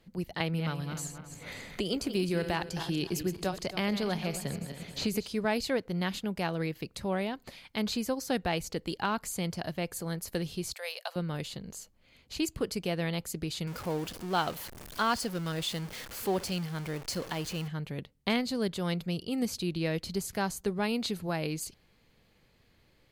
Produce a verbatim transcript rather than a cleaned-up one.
with Amy Mullins. The interview you're about to hear is with Doctor Angela Hesson. She's a curator at the National Gallery of Victoria, and she's also based at the Arc Centre of Excellence for the History of Emotions. She's put together an exhibition called Love, Art of Emotion, fourteen hundred till eighteen hundred. Angela joined me in the studio to discuss the range of ways